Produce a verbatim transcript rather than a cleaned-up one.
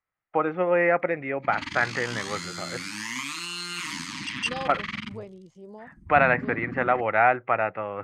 por eso he aprendido bastante del negocio, ¿sabes? No, para, pues buenísimo. Para la experiencia laboral, para todo.